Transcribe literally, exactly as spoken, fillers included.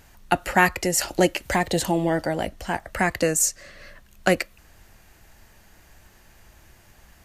a practice, like practice homework or like pla- practice like